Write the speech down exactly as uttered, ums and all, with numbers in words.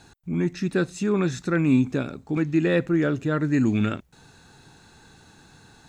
un'eccitazione stranita come di lepri al chiar di luna.